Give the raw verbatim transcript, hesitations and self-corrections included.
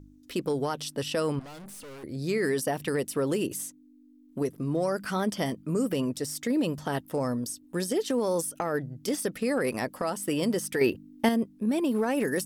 People watched the show months or years after its release. With more content moving to streaming platforms, residuals are disappearing across the industry, and many writers